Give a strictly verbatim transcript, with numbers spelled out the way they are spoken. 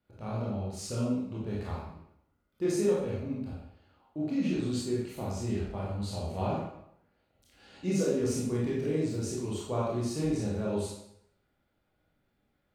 da maldição do pecado. Terceira pergunta: o que Jesus teve que fazer para nos salvar? Isaías cinquenta e três, versículos quatro e seis, revela os